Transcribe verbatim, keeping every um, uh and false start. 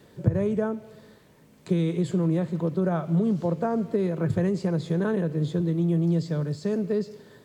Pereira, que es una unidad ejecutora muy importante, referencia nacional en la atención de niños, niñas y adolescentes.